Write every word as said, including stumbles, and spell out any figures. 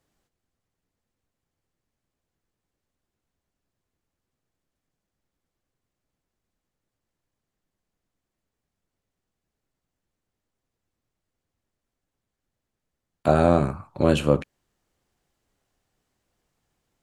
Ah, ouais, je vois.